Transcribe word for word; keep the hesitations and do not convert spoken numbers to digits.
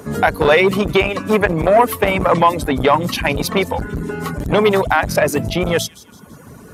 accolade, he gained even more fame amongst the young Chinese people. Numinú acts as a genius